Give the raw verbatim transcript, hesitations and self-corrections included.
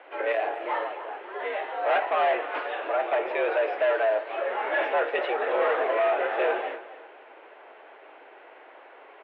What I find, what I find too is I start, uh, I start pitching forward a lot too.